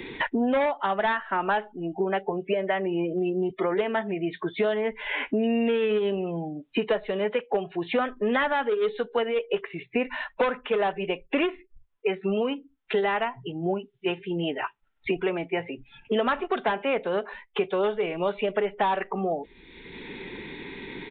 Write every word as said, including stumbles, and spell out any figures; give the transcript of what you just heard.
no habrá jamás ninguna contienda, ni, ni, ni problemas, ni discusiones, ni situaciones de confusión. Nada de eso puede existir porque la directriz es muy clara y muy definida. Simplemente así. Y lo más importante de todo, que todos debemos siempre estar como